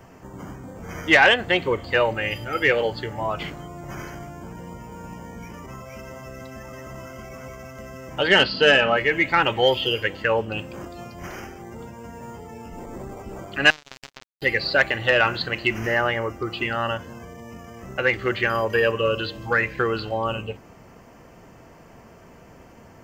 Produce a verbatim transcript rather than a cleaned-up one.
Yeah, I didn't think it would kill me. That would be a little too much. I was gonna say, like, it'd be kind of bullshit if it killed me. And then take a second hit, I'm just gonna keep nailing it with Poochyena. I think Poochyena will be able to just break through his line and